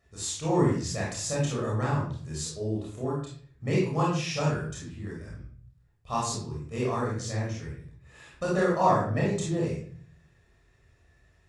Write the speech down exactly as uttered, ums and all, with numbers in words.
The stories that center around this old fort make one shudder to hear them. Possibly they are exaggerated, but there are many today